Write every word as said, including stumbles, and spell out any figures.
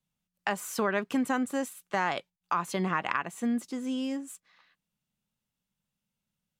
a sort of consensus that Austen had Addison's disease.